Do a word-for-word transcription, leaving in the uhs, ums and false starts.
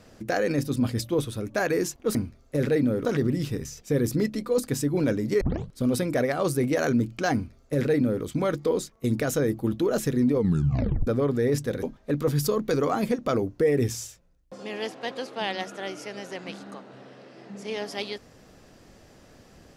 En estos majestuosos altares, los el reino de los alebrijes, seres míticos que según la leyenda son los encargados de guiar al Mictlán, el reino de los muertos. En Casa de Cultura se rindió al fundador de este reino, el profesor Pedro Ángel Palou Pérez. Mis respetos para las tradiciones de México. Sí, o sea, yo